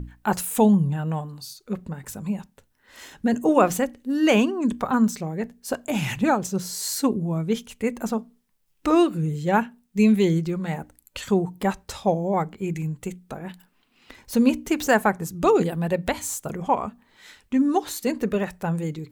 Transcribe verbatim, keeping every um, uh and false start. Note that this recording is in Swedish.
att fånga någons uppmärksamhet. Men oavsett längd på anslaget så är det alltså så viktigt. Alltså börja din video med att kroka tag i din tittare. Så mitt tips är faktiskt börja med det bästa du har. Du måste inte berätta en video i